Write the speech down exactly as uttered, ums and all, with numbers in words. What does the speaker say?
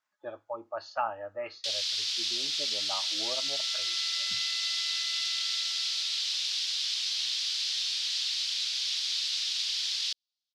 per poi passare ad essere presidente della Warner Premier.